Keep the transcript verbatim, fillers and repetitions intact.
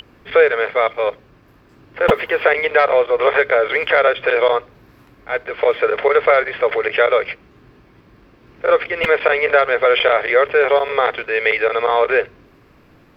سایر محورها ترافیک سنگین در آزادراه قزوین کرج تهران حد فاصله پل فردیس تا پل کلاک. ترافیک نیمه سنگین در محور شهریار تهران محدوده میدان معاده.